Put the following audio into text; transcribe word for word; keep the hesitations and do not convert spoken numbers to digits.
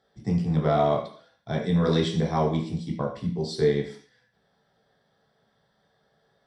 thinking about uh, in relation to how we can keep our people safe.